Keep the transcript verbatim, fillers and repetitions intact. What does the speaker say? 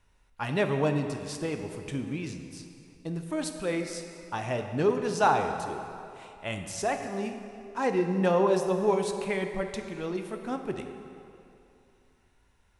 I never went into the stable for two reasons. In the first place, I had no desire to, and secondly, I didn't know as the horse cared particularly for company.